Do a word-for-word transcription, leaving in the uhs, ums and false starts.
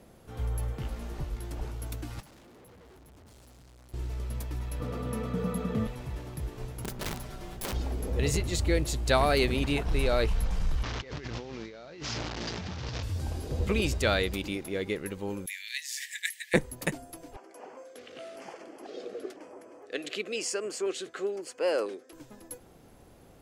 And is it just going to die immediately? I get rid of all of the eyes. Please die immediately. I get rid of all of the eyes. And give me some sort of cool spell.